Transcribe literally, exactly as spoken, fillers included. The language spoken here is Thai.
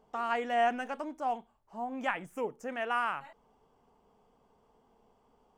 ตายแล้วนั่นก็ต้องจองห้องใหญ่สุดใช่ไหมล่ะ